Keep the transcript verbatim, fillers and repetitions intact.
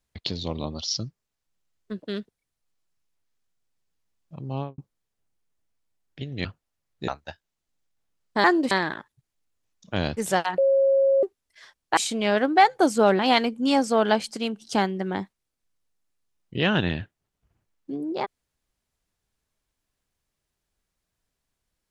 Belki zorlanırsın. Hı hı. Ama bilmiyorum. Ben de. Ben düş- Ha, Evet. güzel. Ben düşünüyorum. Ben de zorla. Yani niye zorlaştırayım ki kendime? Yani Ya